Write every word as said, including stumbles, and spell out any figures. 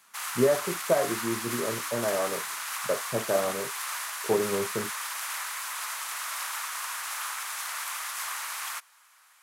The acid site is usually an anionic, but cationic coordination